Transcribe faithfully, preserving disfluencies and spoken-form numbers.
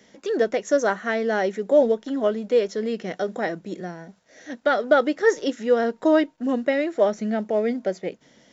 I think the taxes are high lah if you go on working holiday actually you can earn quite a bit lah but but because if you are going comparing for a singaporean perspec~